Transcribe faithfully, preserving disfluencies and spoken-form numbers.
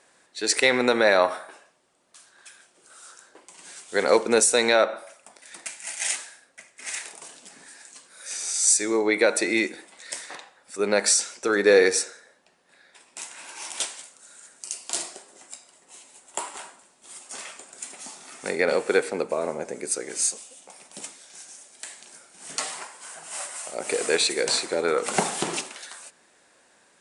Just came in the mail. We're gonna open this thing up. See what we got to eat for the next three days. Now you gotta open it from the bottom. I think it's like it's. Okay, there she goes. She got it open.